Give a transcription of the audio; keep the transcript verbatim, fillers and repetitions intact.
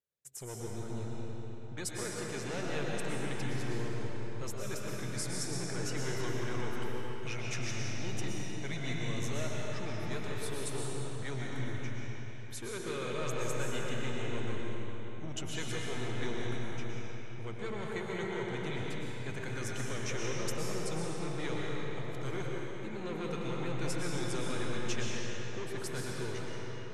Свободных нет. Без практики знания быстро вылетели из головы. Остались только бессмысленно красивые формулировки. Жемчужные нити, рыбьи глаза, шум ветра в соснах, белый ключ. Все это разные стадии кипения воды. Лучше всех запомнил белый ключ. Во-первых, его легко определить. Это когда закипающая вода становится мутно-белой. А во-вторых, именно в этот момент и следует заваривать чай. Кофе, кстати, тоже.